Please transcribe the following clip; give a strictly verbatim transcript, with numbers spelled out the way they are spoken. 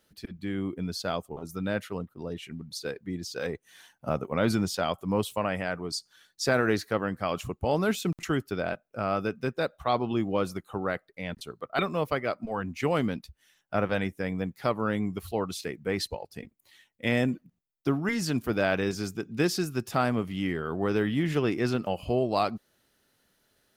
to do in the South was, the natural inclination would say, be to say uh, that when I was in the South, the most fun I had was Saturdays covering college football. And there's some truth to that, uh, that, that that probably was the correct answer. But I don't know if I got more enjoyment out of anything than covering the Florida State baseball team. And the reason for that is, is that this is the time of year where there usually isn't a whole lot